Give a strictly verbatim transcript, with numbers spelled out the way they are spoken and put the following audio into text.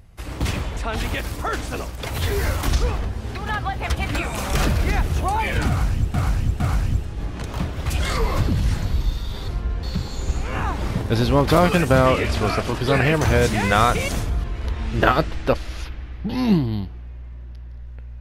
Time to get personal! Do not let him hit you! Yeah, try it! This is what I'm talking about. It's supposed to focus on Hammerhead, not... Not the... F mm.